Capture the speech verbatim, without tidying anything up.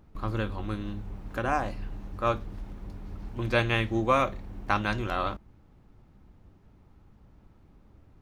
ความสำเร็จของมึงก็ได้ก็มึงจะไงกูก็ตามนั้นอยู่แล้ว